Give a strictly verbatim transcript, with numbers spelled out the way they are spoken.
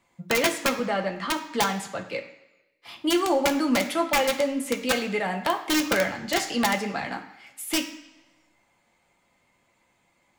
ಬೆಳೆಸಬಹುದಾದಂತಹ plants ಬಗ್ಗೆ. ನೀವು ಒಂದು ಮೆಟ್ರೋಪಾಲಿಟನ್ ಸಿಟಿಯಲ್ಲಿ ಇದ್ದೀರಾ ಅಂತ ತಿಳ್ಕೊಳ್ಳೋಣ. ಜಸ್ಟ್ ಇಮ್ಯಾಜಿನ್ ಮಾಡೋಣ. ಸಿಕ್